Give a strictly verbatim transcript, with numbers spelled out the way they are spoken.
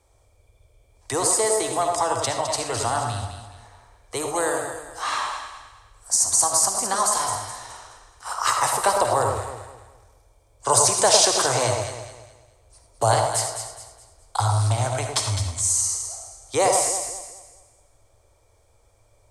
Bill says they weren't part of General Taylor's army. They were... Some, some, something else. I, I forgot the word. Rosita shook her head. But Americans. Yes.